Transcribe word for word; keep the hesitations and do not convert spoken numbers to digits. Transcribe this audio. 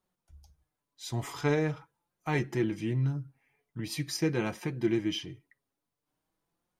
Son frère Æthelwine lui succède à la tête de l'évêché.